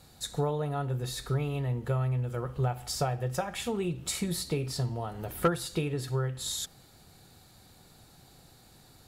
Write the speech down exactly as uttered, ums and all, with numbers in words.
scrolling onto the screen and going into the left side. That's actually two states in one. The first state is where it's